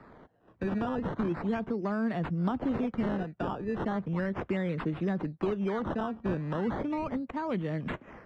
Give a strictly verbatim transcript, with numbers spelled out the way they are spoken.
There's no excuse. You have to learn as much as you can about yourself and your experiences. You have to give yourself the emotional intelligence